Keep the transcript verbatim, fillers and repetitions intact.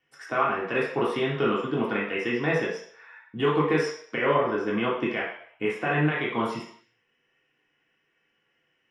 que estaban al tres por ciento en los últimos treinta y seis meses. Yo creo que es peor desde mi óptica estar en una que consiste